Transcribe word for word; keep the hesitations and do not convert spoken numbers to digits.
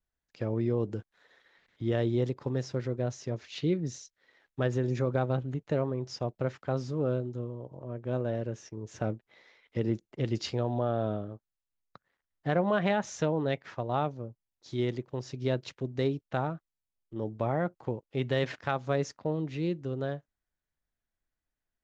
que é o Yoda. E aí ele começou a jogar Sea of Thieves, mas ele jogava literalmente só pra ficar zoando a galera, assim, sabe? Ele, ele tinha uma. Era uma reação, né, que falava que ele conseguia, tipo, deitar no barco e daí ficava escondido, né?